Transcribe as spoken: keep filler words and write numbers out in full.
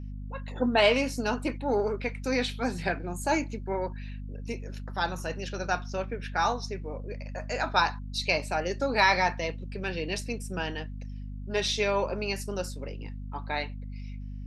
Ma que remédio, senão, tipo, o que é que tu ias fazer? Não sei, tipo, ti opá, não sei, tinhas que contratar pessoas para ir buscá-los, tipo, eh eh, opá, esquece, olha, eu estou gaga até, porque imagina, este fim de semana nasceu a minha segunda sobrinha, ok?